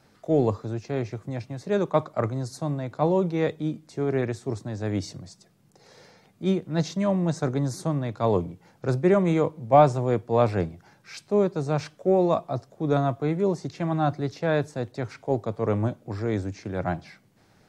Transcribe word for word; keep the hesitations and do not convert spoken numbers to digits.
школах, изучающих внешнюю среду, как организационная экология и теория ресурсной зависимости. И начнем мы с организационной экологии. Разберем ее базовые положения. Что это за школа, откуда она появилась и чем она отличается от тех школ, которые мы уже изучили раньше.